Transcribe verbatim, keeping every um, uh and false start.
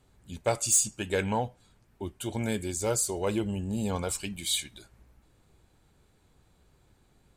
Il participe également aux tournées des As au Royaume-Uni et en Afrique du Sud.